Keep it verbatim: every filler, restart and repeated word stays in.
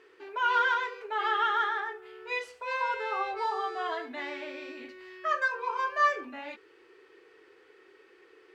Man, man is for the woman made, and the woman made.